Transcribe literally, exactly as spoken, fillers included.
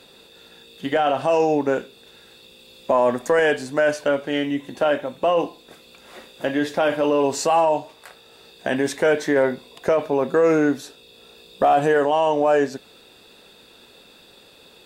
If you got a hole that uh, the threads is messed up in, you can take a bolt and just take a little saw and just cut you a couple of grooves right here long ways.